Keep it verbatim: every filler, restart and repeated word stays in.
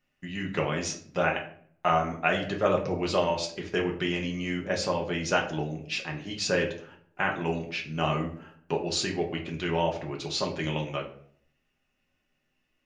you guys that um, a developer was asked if there would be any new S R Vs at launch, and he said, at launch, no, but we'll see what we can do afterwards, or something along those.